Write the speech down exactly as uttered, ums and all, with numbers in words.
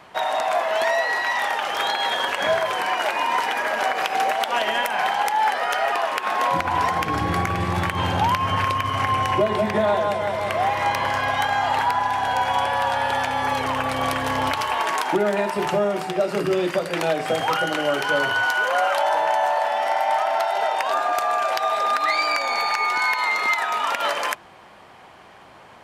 Thank you, guys. We are Handsome First. You guys are really fucking nice. Thanks for coming to our show.